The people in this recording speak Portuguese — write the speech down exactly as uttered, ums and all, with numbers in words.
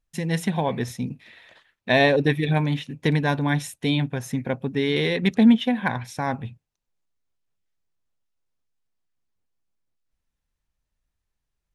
nesse hobby, assim. É, eu devia realmente ter me dado mais tempo, assim, para poder me permitir errar, sabe?